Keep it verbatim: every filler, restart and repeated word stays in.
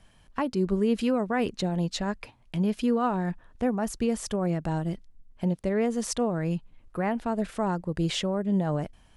I do believe you are right, Johnny Chuck, and if you are, there must be a story about it. And if there is a story, Grandfather Frog will be sure to know it.